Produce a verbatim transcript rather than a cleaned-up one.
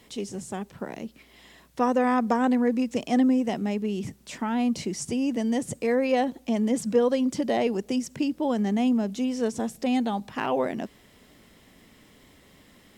Jesus, I pray. Father, I bind and rebuke the enemy that may be trying to seethe in this area, in this building today with these people. In the name of Jesus, I stand on power and